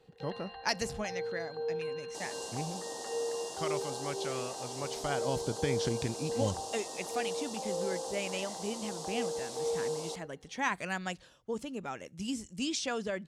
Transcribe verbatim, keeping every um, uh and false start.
Okay. At this point in their career, I mean, it makes sense. Mm-hmm. Cut off as much uh, as much fat off the thing so you can eat well, more. It's funny too because we were saying they don't, they didn't have a band with them this time. They just had like the track, and I'm like, well, think about it. These these shows are